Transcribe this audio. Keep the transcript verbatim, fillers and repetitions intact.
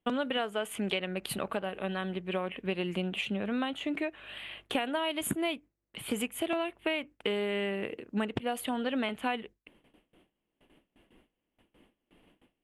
Ona biraz daha simgelemek için o kadar önemli bir rol verildiğini düşünüyorum ben. Çünkü kendi ailesine fiziksel olarak ve e, manipülasyonları mental